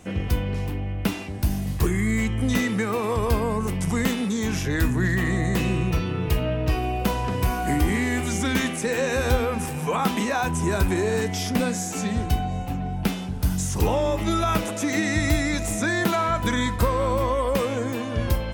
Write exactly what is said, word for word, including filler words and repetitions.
Быть ни мертвым, ни живым, и, взлетев в объятья вечности, словно птицы над рекой,